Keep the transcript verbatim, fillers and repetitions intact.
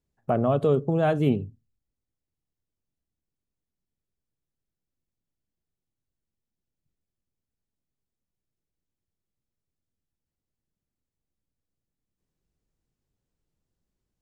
Và nói tôi không ra gì.